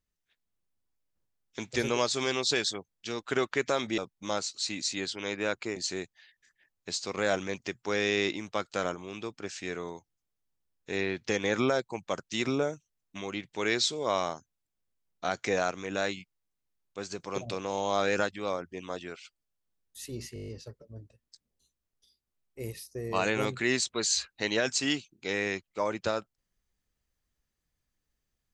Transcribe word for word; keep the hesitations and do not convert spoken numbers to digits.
Entiendo Entonces, más o menos eso. Yo creo que también más, si, si es una idea que dice esto realmente puede impactar al mundo, prefiero eh, tenerla, compartirla, morir por eso, a, a quedármela y pues de pronto claro, no haber ayudado al bien mayor. sí, sí, exactamente. Este, Vale, no, bueno, Chris, pues genial, sí, que ahorita